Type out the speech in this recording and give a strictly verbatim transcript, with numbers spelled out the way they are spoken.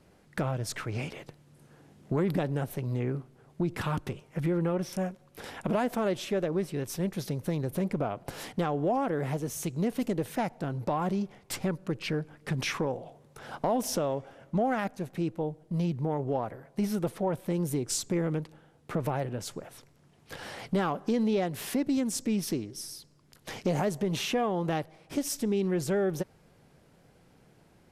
God has created. We've got nothing new. We copy. Have you ever noticed that? But I thought I'd share that with you. That's an interesting thing to think about. Now, water has a significant effect on body temperature control. Also, more active people need more water. These are the four things the experiment provided us with. Now, in the amphibian species, it has been shown that histamine reserves